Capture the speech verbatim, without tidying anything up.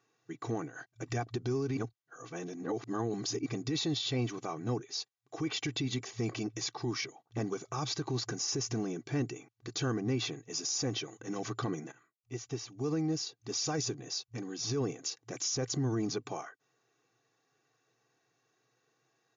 Recorner, adaptability, conditions change without notice. Quick strategic thinking is crucial, and with obstacles consistently impending, determination is essential in overcoming them. It's this willingness, decisiveness, and resilience that sets Marines apart.